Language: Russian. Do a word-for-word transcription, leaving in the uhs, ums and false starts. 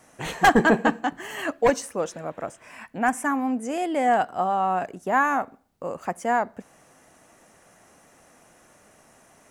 Очень сложный вопрос. На самом деле, я, хотя